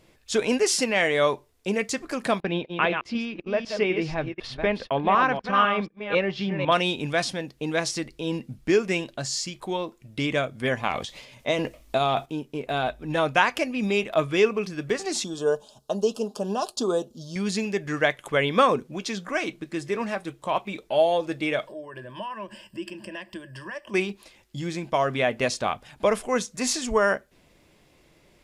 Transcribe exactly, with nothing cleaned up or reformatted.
So in this scenario, in a typical company, I T, let's say they have spent a lot of time, energy, money, investment invested in building a S Q L data warehouse. And uh, uh, now that can be made available to the business user, and they can connect to it using the direct query mode, which is great because they don't have to copy all the data over to the model. They can connect to it directly using Power B I Desktop. But of course, this is where